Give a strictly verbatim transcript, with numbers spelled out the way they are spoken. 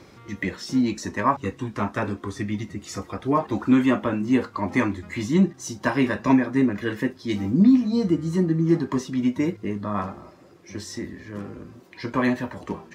du persil, et cetera. Il y a tout un tas de possibilités qui s'offrent à toi. Donc ne viens pas me dire qu'en termes de cuisine, si tu arrives à t'emmerder malgré le fait qu'il y ait des milliers, des dizaines de milliers de possibilités, et bah je sais, je, je peux rien faire pour toi.